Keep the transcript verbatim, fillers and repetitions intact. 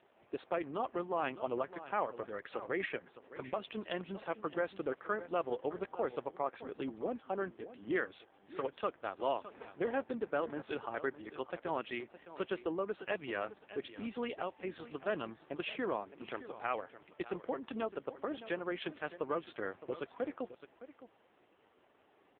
Despite not relying on electric power for their acceleration, combustion engines have progressed to their current level over the course of approximately one hundred fifty years, so it took that long. There have been developments in hybrid vehicle technology, such as the Lotus Evija, which easily outpaces the Venom and the Chiron in terms of power. It's important to note that the first generation Tesla Roadster was a critical